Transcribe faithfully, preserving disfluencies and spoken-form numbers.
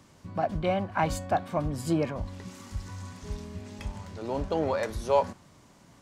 but then I start from zero. The lontong will absorb